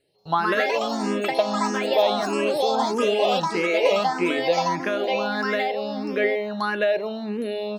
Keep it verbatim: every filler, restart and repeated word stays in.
மலரும் பம்பயன் சேற்றிதழ் மலருங்கள் மலரும்